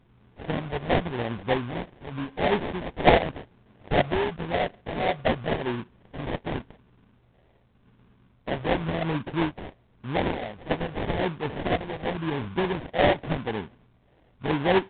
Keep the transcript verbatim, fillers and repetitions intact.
from the Netherlands. They went to the ISIS camp and they did not have the ability to speak. And then Rami preached law from inside the Saudi Arabia's biggest oil company. They wrote